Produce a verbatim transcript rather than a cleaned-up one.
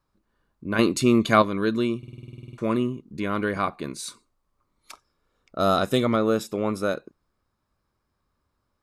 nineteen, Calvin Ridley. twenty, DeAndre Hopkins. Uh, I think on my list, the ones that